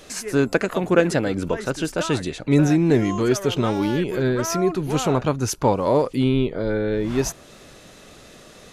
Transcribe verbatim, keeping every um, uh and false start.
taka konkurencja na Xboxa trzysta sześćdziesiąt. Między innymi, bo jest też na Wii. Simultów wyszło naprawdę sporo i jest